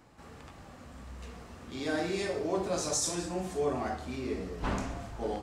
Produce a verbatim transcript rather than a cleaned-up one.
E aí outras ações não foram aqui colocadas.